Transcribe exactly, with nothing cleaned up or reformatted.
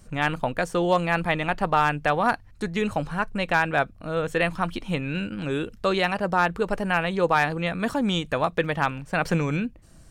งานของกระทรวงงานภายในรัฐบาลแต่ว่าจุดยืนของพรรคในการแบบเออแสดงความคิดเห็นหรือโต้แย้งรัฐบาลเพื่อพัฒนานโยบายพวกนี้ไม่ค่อยมีแต่ว่าเป็นไปทำสนับสนุน